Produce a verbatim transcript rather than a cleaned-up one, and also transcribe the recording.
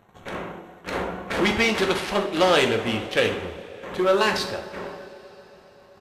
We've been to the front line of the change, to Alaska.